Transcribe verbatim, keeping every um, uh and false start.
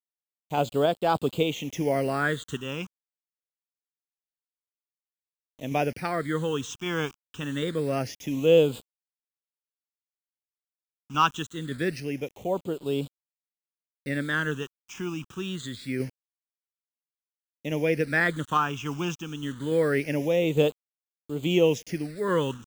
has direct application to our lives today, and by the power of your Holy Spirit can enable us to live not just individually, but corporately in a manner that truly pleases you, in a way that magnifies your wisdom and your glory, in a way that reveals to the world